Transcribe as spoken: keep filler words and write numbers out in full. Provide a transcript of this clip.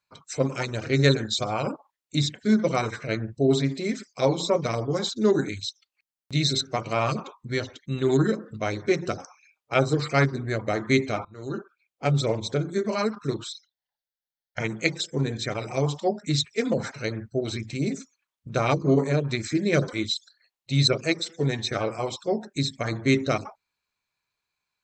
von einer reellen Zahl ist überall streng positiv, außer da, wo es null ist. Dieses Quadrat wird null bei Beta, also schreiben wir bei Beta null, ansonsten überall Plus. Ein Exponentialausdruck ist immer streng positiv, da wo er definiert ist. Dieser Exponentialausdruck ist bei Beta